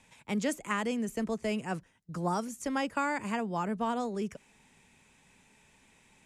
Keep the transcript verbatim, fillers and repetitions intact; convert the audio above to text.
And just adding the simple thing of gloves to my car, I had a water bottle leak